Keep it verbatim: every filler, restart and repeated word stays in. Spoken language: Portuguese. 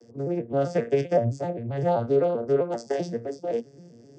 Não acertei tanto, sabe? Mas ah, durou, durou bastante, depois foi.